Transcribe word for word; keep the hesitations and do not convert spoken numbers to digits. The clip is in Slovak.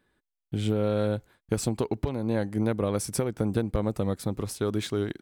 že ja som to úplne nejak nebral. Ja si celý ten deň pamätám, ak sme proste odišli